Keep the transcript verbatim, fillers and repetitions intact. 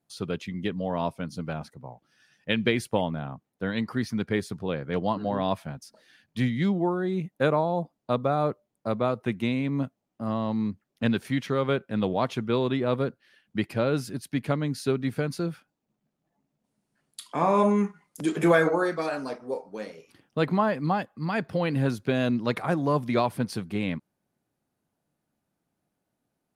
so that you can get more offense in basketball. In baseball now, they're increasing the pace of play. They want more offense. Do you worry at all about about the game um, and the future of it and the watchability of it because it's becoming so defensive? Um, do, do I worry about it in like what way? Like my my my point has been like I love the offensive game.